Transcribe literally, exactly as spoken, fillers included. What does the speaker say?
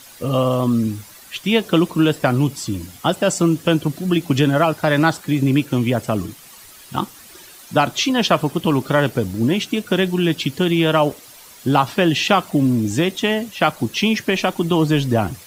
știe că lucrurile astea nu țin. Astea sunt pentru publicul general care n-a scris nimic în viața lui. Da? Dar cine și-a făcut o lucrare pe bune știe că regulile citării erau la fel și acum zece, și acum cincisprezece, și acum douăzeci de ani.